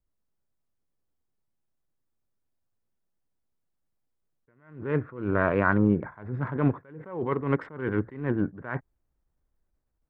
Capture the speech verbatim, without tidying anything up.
تمام زي الفل، يعني حاسسها حاجة مختلفة وبرضه نكسر الروتين ال بتاع